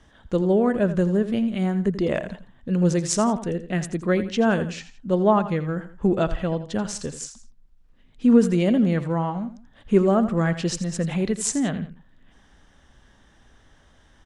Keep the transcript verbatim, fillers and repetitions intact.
the Lord of the living and the dead, and was exalted as the great judge, the lawgiver, who upheld justice. He was the enemy of wrong. He loved righteousness and hated sin.